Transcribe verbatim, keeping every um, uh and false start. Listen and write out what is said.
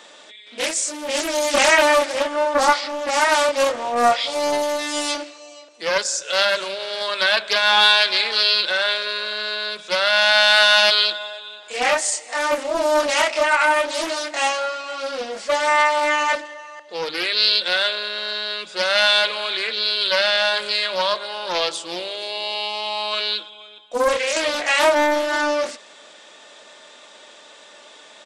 بسم الله الرحمن الرحيم يسألونك عن الأنفال يسألونك عن الأنفال قل الأنفال لله والرسول قل الأنفال